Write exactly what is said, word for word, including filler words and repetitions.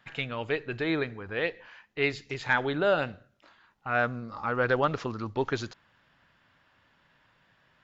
of it, the dealing with it, is, is how we learn. Um, I read a wonderful little book as a